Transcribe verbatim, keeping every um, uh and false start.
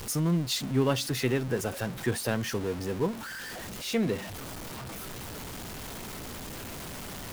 olmasının yol açtığı şeyleri de zaten göstermiş oluyor bize bu. Şimdi